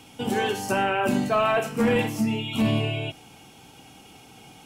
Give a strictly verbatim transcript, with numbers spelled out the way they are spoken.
As God's great sea.